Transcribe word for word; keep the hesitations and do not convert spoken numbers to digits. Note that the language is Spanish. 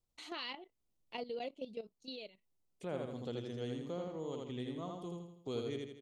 Viajar al lugar que yo quiera. Claro, con tal de que hay un carro, alquiler un auto, puedes ir.